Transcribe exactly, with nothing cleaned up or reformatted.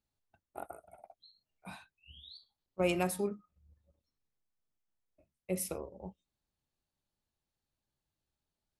Ballena azul, eso.